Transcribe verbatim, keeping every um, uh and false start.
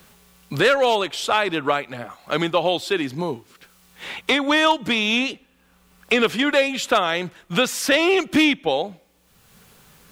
They're all excited right now. I mean, the whole city's moved. It will be, in a few days' time, the same people